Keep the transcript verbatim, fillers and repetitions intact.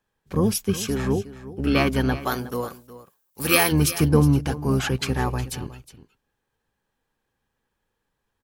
Просто сижу, глядя на Пандору. В реальности дом не такой уж очаровательный.